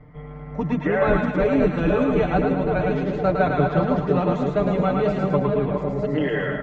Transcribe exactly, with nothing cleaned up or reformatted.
Куды прымаюць краіны далёкія ад дэмакратычных стандартаў? Чаму ж беларусы там няма месца пабудовацца?